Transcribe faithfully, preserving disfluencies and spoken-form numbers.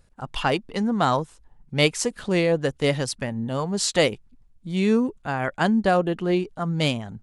a pipe in the mouth, makes it clear that there has been no mistake. You are undoubtedly a man.